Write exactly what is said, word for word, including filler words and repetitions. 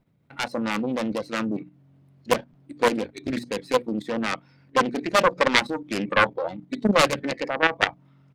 asam lambung dan gas lambung. Udah, itu aja. Itu dispepsia fungsional. Dan ketika dokter masukin teropong, itu nggak ada penyakit apa-apa.